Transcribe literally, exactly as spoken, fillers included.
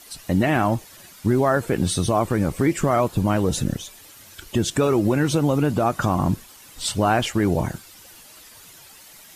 And now, Rewire Fitness is offering a free trial to my listeners. Just go to winnersunlimited.com slash rewire.